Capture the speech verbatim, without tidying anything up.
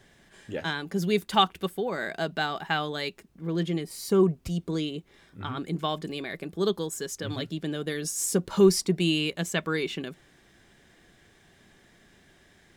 Yeah. Because um, we've talked before about how, like, religion is so deeply mm-hmm. um, involved in the American political system, mm-hmm. like, even though there's supposed to be a separation of